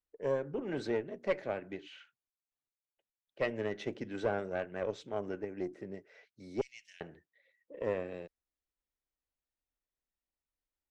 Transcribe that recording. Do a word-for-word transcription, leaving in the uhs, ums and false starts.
E, bunun üzerine tekrar bir kendine çeki düzen verme, Osmanlı Devleti'ni yeniden e,